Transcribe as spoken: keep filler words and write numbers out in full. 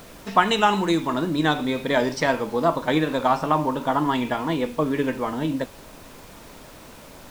பண்ணிடலான்னு முடிவு பண்ணது மீனாக்கு மிகப்பெரிய அதிர்ச்சியாக இருக்க போது. அப்போ கையில் இருக்க காசெல்லாம் போட்டு கடன் வாங்கிட்டாங்கன்னா எப்போ வீடு கட்டுவானுங்க? இந்த